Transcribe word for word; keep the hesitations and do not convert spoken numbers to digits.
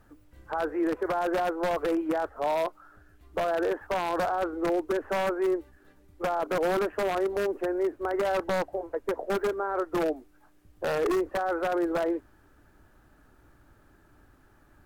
پذیرش بعضی از واقعیت‌ها باید اصفهان رو از نو بسازیم و به قول شما این ممکن نیست مگر با کمک خود مردم این سرزمین و این